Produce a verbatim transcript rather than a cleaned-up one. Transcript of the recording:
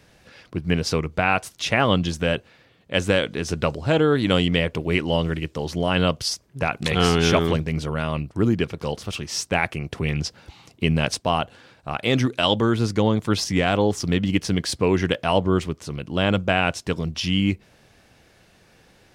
with Minnesota bats. The challenge is that as that is a doubleheader, you know, you may have to wait longer to get those lineups. That makes oh, yeah. shuffling things around really difficult, especially stacking Twins in that spot. Uh, Andrew Albers is going for Seattle, so maybe you get some exposure to Albers with some Atlanta bats. Dylan G